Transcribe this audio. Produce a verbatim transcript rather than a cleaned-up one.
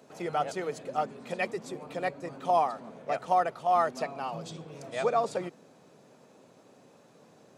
To you about yep. too is uh, connected to connected car, like yep. car to car technology. Yep. What else are you?